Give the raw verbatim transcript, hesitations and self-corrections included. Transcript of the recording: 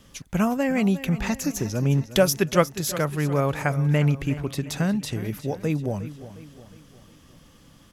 But are there any competitors? I mean, does the drug discovery world have many people to turn to if what they want